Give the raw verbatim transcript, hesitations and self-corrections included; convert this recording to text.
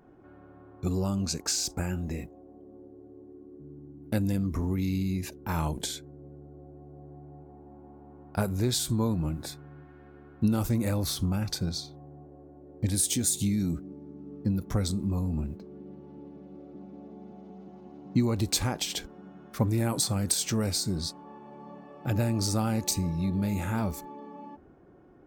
Your lungs expanded. And then breathe out. At this moment, nothing else matters. It is just you in the present moment. You are detached from the outside stresses and anxiety you may have